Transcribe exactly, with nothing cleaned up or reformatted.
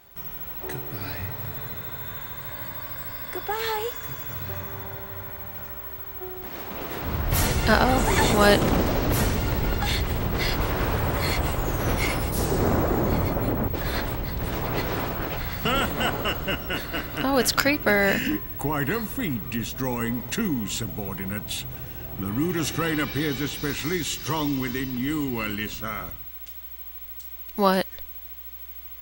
Goodbye. Goodbye. Uh-oh. What? Oh, it's Creeper. Quite a feat destroying two subordinates. The Ruder strain appears especially strong within you, Alyssa. What?